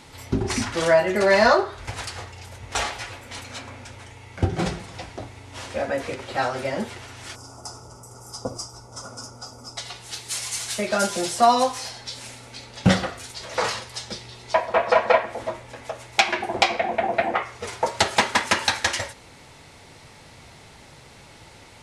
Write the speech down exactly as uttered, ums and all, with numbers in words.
Spread it around. Grab my paper towel again. Take on some salt.